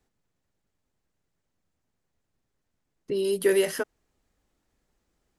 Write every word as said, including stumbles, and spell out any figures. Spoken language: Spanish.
Sí, yo he viajado.